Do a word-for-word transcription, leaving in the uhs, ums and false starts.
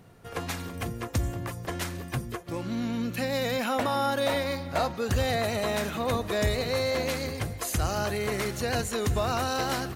तुम थे हमारे अब गैर हो गए, सारे जज्बात